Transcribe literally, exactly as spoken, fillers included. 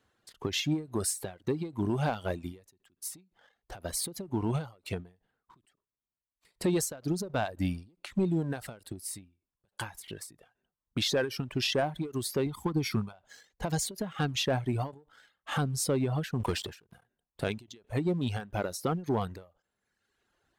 کشی گسترده گروه اقلیت توتسی توسط گروه حاکم هوتو. طی صد روز بعدی یک میلیون نفر توتسی به قتل رسیدن. بیشترشون تو شهر یا روستای خودشون و توسط همشهری ها و همسایه هاشون کشته شدن، تا اینکه جبهه میهن پرستان رواندا